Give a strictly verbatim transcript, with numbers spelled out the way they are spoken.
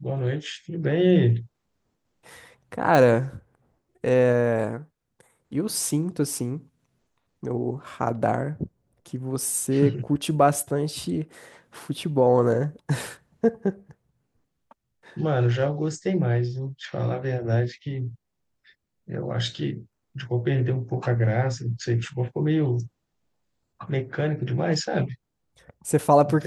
Boa noite, tudo bem? Cara, é... eu sinto, assim, no radar, que você curte bastante futebol, né? Mano, já gostei mais, viu? Te falar a verdade que eu acho que o futebol perdeu um pouco a graça, não sei, o futebol ficou meio mecânico demais, sabe? Você fala Não